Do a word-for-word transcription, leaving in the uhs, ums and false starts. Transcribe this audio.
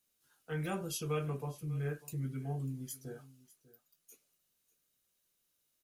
Un garde à cheval m'apporte une lettre qui me demande une moustaire.